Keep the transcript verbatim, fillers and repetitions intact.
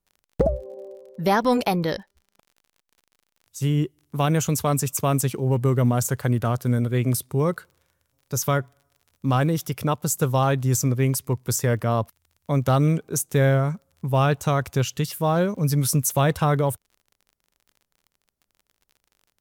Werbung Ende. Sie waren ja schon zwanzig zwanzig Oberbürgermeisterkandidatin in Regensburg. Das war, meine ich, die knappeste Wahl, die es in Regensburg bisher gab. Und dann ist der Wahltag der Stichwahl und Sie müssen zwei Tage auf